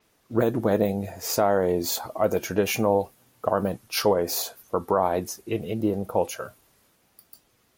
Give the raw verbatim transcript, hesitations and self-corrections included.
Red wedding saris are the traditional garment choice for brides in Indian culture.